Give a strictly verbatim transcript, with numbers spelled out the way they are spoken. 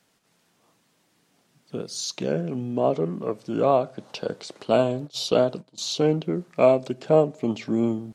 The scale model of the architect's plans sat at the center of the conference room.